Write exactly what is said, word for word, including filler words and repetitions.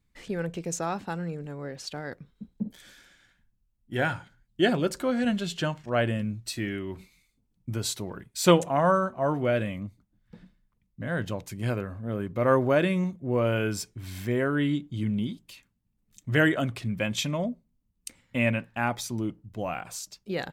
You want to kick us off? I don't even know where to start. Yeah. Yeah, let's go ahead and just jump right into the story. So our our wedding, marriage altogether, really, but our wedding was very unique, very unconventional, and an absolute blast. Yeah.